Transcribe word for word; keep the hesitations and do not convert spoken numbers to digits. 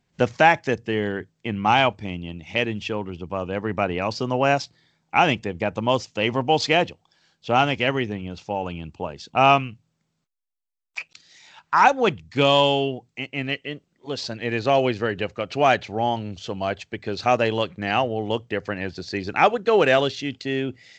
the fact that they're, in my opinion, head and shoulders above everybody else in the West, I think they've got the most favorable schedule. So I think everything is falling in place. Um, I would go, and, and, and listen, it is always very difficult. That's why it's wrong so much, because how they look now will look different as the season. I would go with L S U two